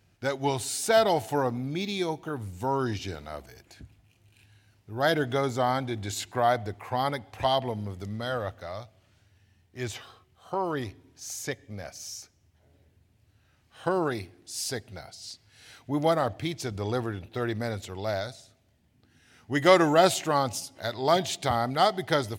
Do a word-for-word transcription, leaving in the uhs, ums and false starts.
that will settle for a mediocre version of it. The writer goes on to describe the chronic problem of America is hurry sickness. Hurry sickness. We want our pizza delivered in thirty minutes or less. We go to restaurants at lunchtime, not because the